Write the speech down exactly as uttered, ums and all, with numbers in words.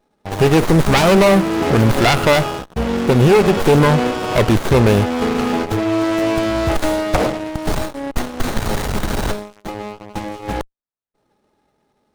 Hier geht es ums Weinen und ums Lachen, denn hier gibt es immer ein bisschen mehr.